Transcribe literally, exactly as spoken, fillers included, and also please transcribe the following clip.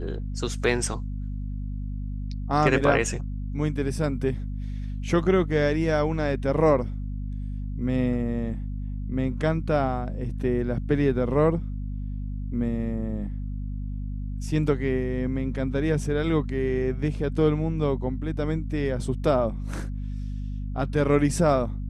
suspenso. Ah, ¿Qué te mirá, parece? muy interesante. Yo creo que haría una de terror. Me, me encanta este, las pelis de terror. Me siento que me encantaría hacer algo que deje a todo el mundo completamente asustado, aterrorizado.